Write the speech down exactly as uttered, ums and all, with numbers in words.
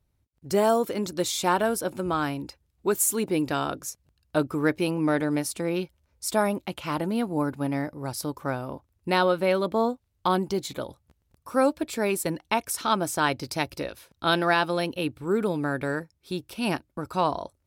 Delve into the shadows of the mind with Sleeping Dogs, a gripping murder mystery starring Academy Award winner Russell Crowe. Now available on digital. Crowe portrays an ex-homicide detective unraveling a brutal murder he can't recall.